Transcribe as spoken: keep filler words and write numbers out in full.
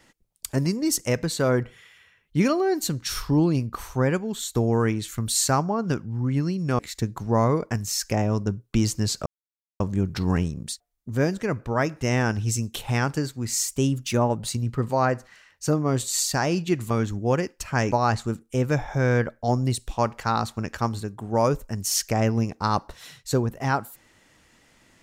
And in this episode, you're going to learn some truly incredible stories from someone that really knows to grow and scale the business of your dreams. Vern's going to break down his encounters with Steve Jobs, and he provides some of the most sage advice, what it takes, advice we've ever heard on this podcast when it comes to growth and scaling up. So without